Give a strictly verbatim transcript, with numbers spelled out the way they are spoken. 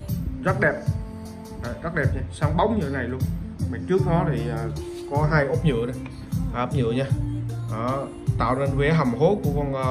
rất đẹp. À, rất đẹp nha, sáng bóng như thế này luôn. Mặt trước nó thì à, có hai ốp nhựa đây, à, ốp nhựa nha. Đó, tạo nên vẻ hầm hố của con